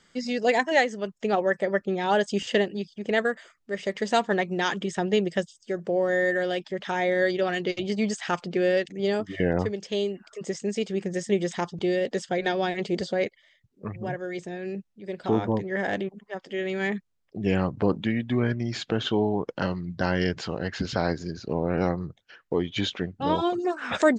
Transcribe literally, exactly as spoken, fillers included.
Because you like I feel like that's one thing about work working out is you shouldn't you, you can never restrict yourself or like not do something because you're bored or like you're tired, you don't want to do it. You just, you just have to do it, you know? Yeah. To maintain consistency, to be consistent, you just have to do it despite not wanting to, despite hmm whatever reason you So, concoct but in your head, you have to do it anyway. yeah, but do you do any special um diets or exercises or um or you just drink milk? Um, for